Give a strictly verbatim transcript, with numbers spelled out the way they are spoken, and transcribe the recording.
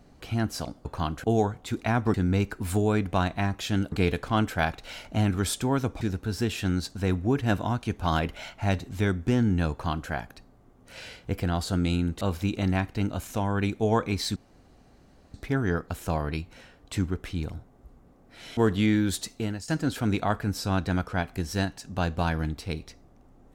cancel a contract, or to abrogate, to make void by action, negate a contract, and restore the to the positions they would have occupied had there been no contract. It can also mean of the enacting authority or a superior authority to repeal. Word used in a sentence from the Arkansas Democrat Gazette by Byron Tate.